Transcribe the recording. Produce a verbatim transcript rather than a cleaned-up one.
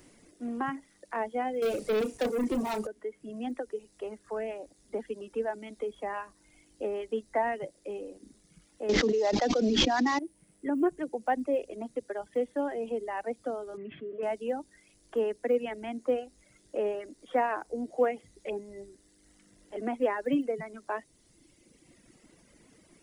más allá de, de estos últimos acontecimientos que, que fue definitivamente ya eh, dictar eh, eh, su libertad condicional, lo más preocupante en este proceso es el arresto domiciliario que previamente eh, ya un juez en el mes de abril del año pasado